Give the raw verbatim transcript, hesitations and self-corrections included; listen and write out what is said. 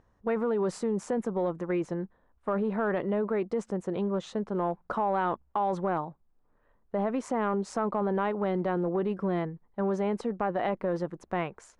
Waverley was soon sensible of the reason, for he heard at no great distance an English sentinel call out, "All's well." The heavy sound sunk on the night wind down the woody glen, and was answered by the echoes of its banks.